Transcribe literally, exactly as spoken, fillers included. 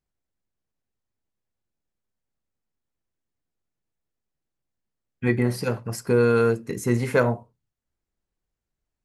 Oui, bien sûr, parce que t- c'est différent.